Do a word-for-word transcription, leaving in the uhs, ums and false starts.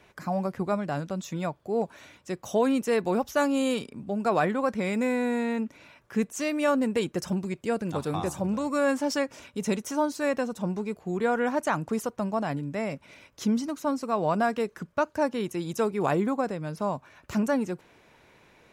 강원과 교감을 나누던 중이었고 이제 거의 이제 뭐 협상이 뭔가 완료가 되는 그쯤이었는데 이때 전북이 뛰어든 거죠. 근데 전북은 사실 이 제리치 선수에 대해서 전북이 고려를 하지 않고 있었던 건 아닌데 김신욱 선수가 워낙에 급박하게 이제 이적이 완료가 되면서 당장 이제